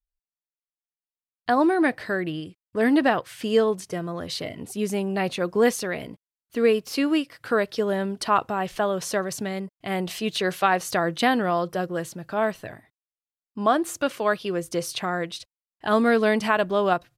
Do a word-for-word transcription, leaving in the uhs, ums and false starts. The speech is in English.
Elmer McCurdy learned about field demolitions using nitroglycerin through a two-week curriculum taught by fellow serviceman and future five-star general Douglas MacArthur. Months before he was discharged, Elmer learned how to blow up